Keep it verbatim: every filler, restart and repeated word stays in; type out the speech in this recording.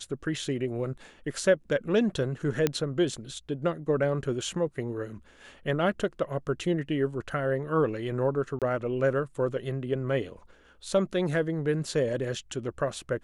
the preceding one, except that Linton, who had some business, did not go down to the smoking room, and I took the opportunity of retiring early in order to write a letter for the Indian mail, something having been said as to the prospect